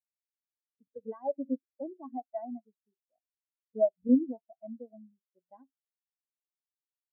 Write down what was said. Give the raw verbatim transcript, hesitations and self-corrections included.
Ich begleite dich unterhalb deiner Geschichte, dorthin, wo Veränderung nicht gedacht,